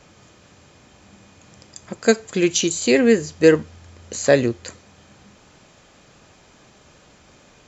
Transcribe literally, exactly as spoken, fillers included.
а как включить сервис сбер салют